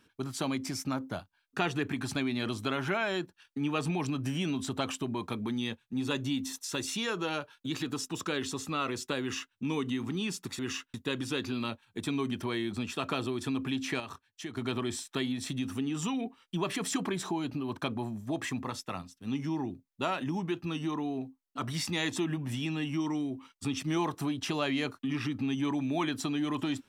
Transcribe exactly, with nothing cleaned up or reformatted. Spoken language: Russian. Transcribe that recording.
вот эта самая теснота. Каждое прикосновение раздражает, невозможно двинуться так, чтобы как бы не, не задеть соседа. Если ты спускаешься с нары, ставишь ноги вниз, так сказать, ты обязательно, эти ноги твои, значит, оказываются на плечах человека, который стоит, сидит внизу. И вообще все происходит ну, вот как бы в общем пространстве, на юру. Да? Любят на юру. Объясняется о любви на юру, значит, мертвый человек лежит на юру, молится на юру, то есть